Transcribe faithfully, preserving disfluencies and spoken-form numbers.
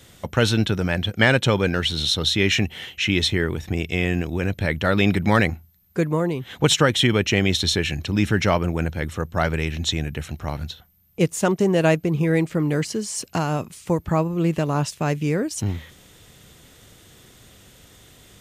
President of the Man- Manitoba Nurses Association. She is here with me in Winnipeg. Darlene, good morning. Good morning. What strikes you about Jamie's decision to leave her job in Winnipeg for a private agency in a different province? It's something that I've been hearing from nurses uh, for probably the last five years. Mm.